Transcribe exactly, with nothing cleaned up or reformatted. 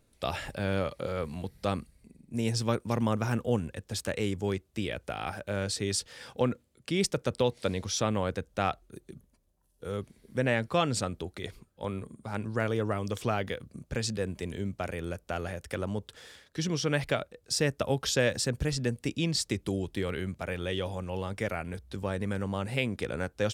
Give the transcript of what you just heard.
totta, ö, ö, mutta niin se varmaan vähän on, että sitä ei voi tietää. Ö, siis on kiistatta totta, niin kuin sanoit, että ö, Venäjän kansantuki on vähän rally around the flag presidentin ympärille tällä hetkellä, mutta kysymys on ehkä se, että onko se sen presidentti-instituution ympärille, johon ollaan kerännytty vai nimenomaan henkilönä. Että jos